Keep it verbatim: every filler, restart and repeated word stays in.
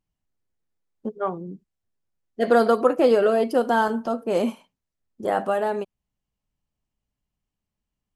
No. De pronto porque yo lo he hecho tanto que ya para mí.